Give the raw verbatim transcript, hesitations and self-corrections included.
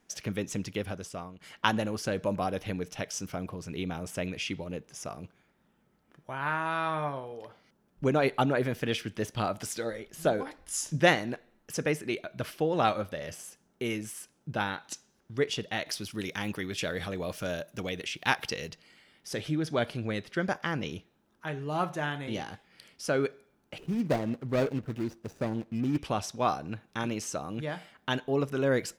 to convince him to give her the song, and then also bombarded him with texts and phone calls and emails saying that she wanted the song. Wow. We're not, I'm not even finished with this part of the story. So what? then, so basically the fallout of this is that Richard X was really angry with Geri Halliwell for the way that she acted. So he was working with, do you remember Annie? I loved Annie. Yeah. So he then wrote and produced the song Me Plus One, Annie's song. Yeah. And all of the lyrics